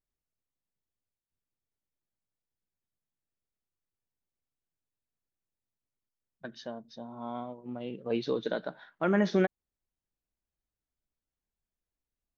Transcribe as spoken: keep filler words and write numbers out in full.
अच्छा अच्छा, हाँ मैं वही सोच रहा था। और मैंने सुना